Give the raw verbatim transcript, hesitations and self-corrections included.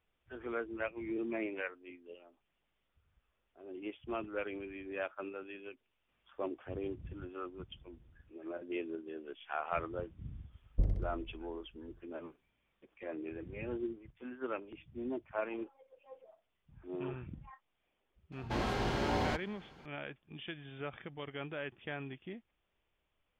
Sizlarga yürümeyinler deydi. Yani işitmediler mi deydi, yakında deydi. İslam Karim televizyonda çıkıp ne deydi deydi. Şaharda İslamcı boğuz mümkün ama kendiydi. Ben özüm televizyon işittiğinde Karim Karimov o'sha Jizzaxga borganda aytgandiki,